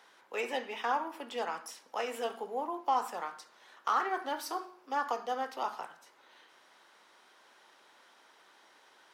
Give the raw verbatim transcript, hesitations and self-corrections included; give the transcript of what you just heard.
وإذا البحار فجرت وإذا القبور بعثرت علمت نفس ما قدمت وأخرت.